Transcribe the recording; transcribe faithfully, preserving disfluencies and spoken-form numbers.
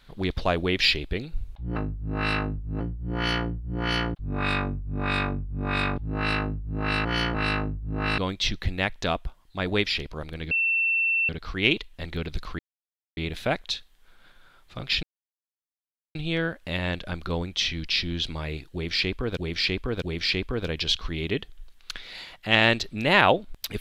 we apply wave shaping. I'm going to connect up my wave shaper. I'm going to go, go to Create and go to the Create Effect function here, and I'm going to choose my wave shaper, the wave shaper, the wave shaper that I just created. And now, if